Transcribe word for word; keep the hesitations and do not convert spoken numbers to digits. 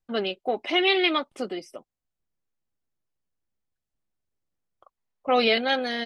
은 있고, 패밀리마트도 있어. 그리고 얘네는